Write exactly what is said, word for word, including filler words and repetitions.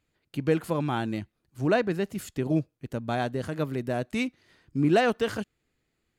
קיבל כבר מענה. ואולי בזה תפתרו את הבעיה. דרך אגב, לדעתי, מילה יותר חשובה